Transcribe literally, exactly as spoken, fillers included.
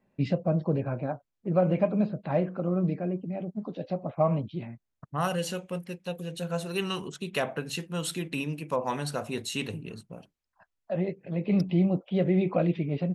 ऋषभ पंत को देखा क्या, इस बार देखा तुमने सत्ताईस करोड़ में बिका, लेकिन यार उसने कुछ अच्छा परफॉर्म नहीं किया है। हाँ ऋषभ पंत इतना कुछ अच्छा खास, लेकिन उसकी कैप्टनशिप में उसकी टीम की परफॉर्मेंस काफी अच्छी रही है इस बार। अरे लेकिन टीम उसकी अभी भी क्वालिफिकेशन